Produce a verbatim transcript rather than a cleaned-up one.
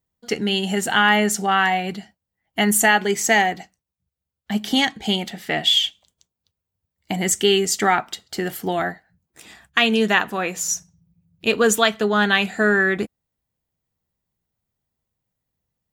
looked at me, his eyes wide, and sadly said, "I can't paint a fish." And his gaze dropped to the floor. I knew that voice. It was like the one I heard